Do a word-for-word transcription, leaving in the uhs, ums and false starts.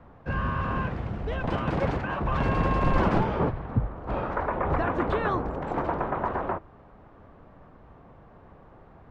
That's a kill!